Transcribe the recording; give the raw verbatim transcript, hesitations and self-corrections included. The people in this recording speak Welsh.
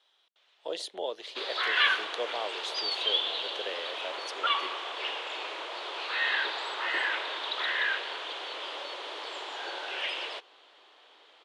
Oes modd i chi edrych yn fwy gofalus drwy'r ffilm am y dref ar y teledu?